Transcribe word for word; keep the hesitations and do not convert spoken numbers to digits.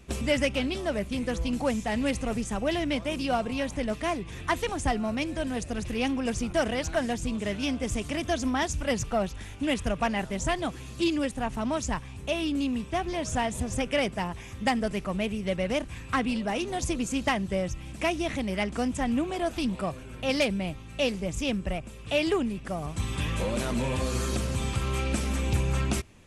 Desde que en mil novecientos cincuenta nuestro bisabuelo Emeterio abrió este local, hacemos al momento nuestros triángulos y torres con los ingredientes secretos más frescos, nuestro pan artesano y nuestra famosa e inimitable salsa secreta, dando de comer y de beber a bilbaínos y visitantes. Calle General Concha número cinco, el M, el de siempre, el único. Por amor.